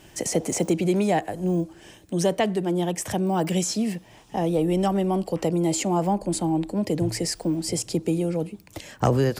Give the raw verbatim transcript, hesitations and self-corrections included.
Cette, cette épidémie a, nous, nous attaque de manière extrêmement agressive. Euh, il y a eu énormément de contamination avant qu'on s'en rende compte et donc c'est ce, qu'on, c'est ce qui est payé aujourd'hui. Alors vous êtes